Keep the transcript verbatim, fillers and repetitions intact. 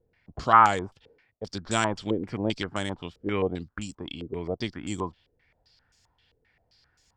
surprised if the Giants went into Lincoln Financial Field and beat the Eagles. I think the Eagles